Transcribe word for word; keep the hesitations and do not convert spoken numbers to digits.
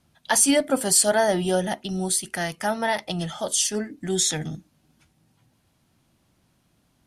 Ha sido profesora de viola y música de cámara en el Hochschule Luzern.